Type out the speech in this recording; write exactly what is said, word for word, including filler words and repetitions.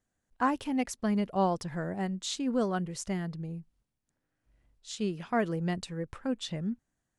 I can explain it all to her, and she will understand me." She hardly meant to reproach him,